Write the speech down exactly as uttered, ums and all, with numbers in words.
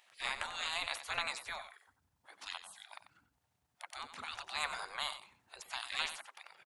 I know I ain't as funny as you are. Reply for that. But don't put all the blame on me. It's my life for the